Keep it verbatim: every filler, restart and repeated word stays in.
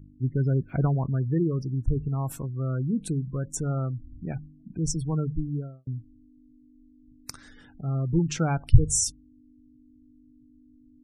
because I, I don't want my video to be taken off of uh, YouTube. But uh, yeah, this is one of the um, uh, Boom Trap kits